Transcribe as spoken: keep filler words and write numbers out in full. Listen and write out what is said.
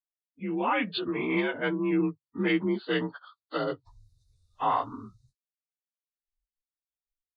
you lied to me and you made me think that, um,